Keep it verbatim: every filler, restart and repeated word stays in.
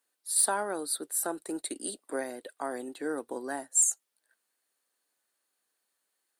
Sorrows with something to eat bred are endurable less.